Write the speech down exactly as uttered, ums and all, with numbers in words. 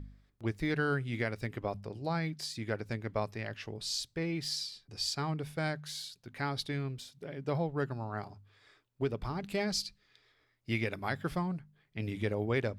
With theater, you got to think about the lights, you got to think about the actual space, the sound effects, the costumes, the, the whole rigmarole. With a podcast, you get a microphone and you get a way to